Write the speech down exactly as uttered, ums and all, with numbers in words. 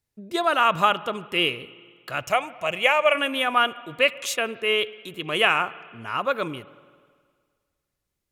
उद्यमलाभार्थं ते कथं पर्यावरणनियमान् उपेक्षन्ते इति मया नावगम्यते।